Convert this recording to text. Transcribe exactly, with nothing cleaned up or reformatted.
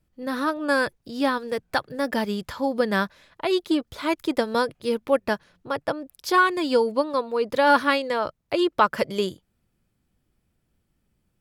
ꯅꯍꯥꯛꯅ ꯌꯥꯝꯅ ꯇꯞꯅ ꯒꯥꯔꯤ ꯊꯧꯕꯅ ꯑꯩꯒꯤ ꯐ꯭ꯂꯥꯏꯠꯀꯤꯗꯃꯛ ꯑꯦꯔꯄꯣꯔꯠꯇ ꯃꯇꯝꯆꯥꯅ ꯌꯧꯕ ꯉꯝꯃꯣꯏꯗ꯭ꯔꯥ ꯍꯥꯏꯅ ꯑꯩ ꯄꯥꯈꯠꯂꯤ꯫